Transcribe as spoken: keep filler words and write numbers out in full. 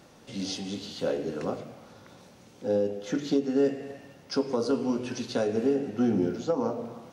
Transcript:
girişimcilik hikayeleri var. Ee, Türkiye'de de çok fazla bu tür hikayeleri duymuyoruz ama